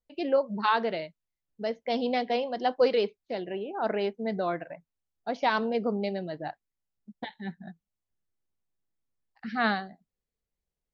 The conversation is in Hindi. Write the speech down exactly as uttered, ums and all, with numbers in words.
कि लोग भाग रहे हैं, बस कहीं ना कहीं मतलब कोई रेस चल रही है और रेस में दौड़ रहे हैं, और शाम में घूमने में मजा आता है। हाँ